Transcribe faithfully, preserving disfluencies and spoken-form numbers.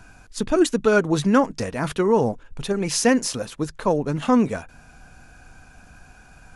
Suppose the bird was not dead after all, but only senseless with cold and hunger.